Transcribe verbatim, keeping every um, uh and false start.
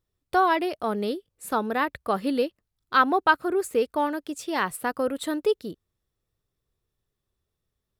ତ ଆଡ଼େ ଅନେଇ ସମ୍ରାଟ୍ କହିଲେ, ଆମ ପାଖରୁ ସେ କ'ଣ କିଛି ଆଶା କରୁଛନ୍ତି କି?